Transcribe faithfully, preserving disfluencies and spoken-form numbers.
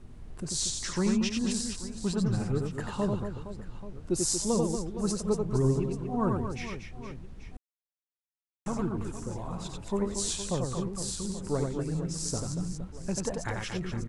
The strangeness was a matter of color. The slope was of a brilliant orange, covered with frost, for it sparkled so brightly in the sun as to actually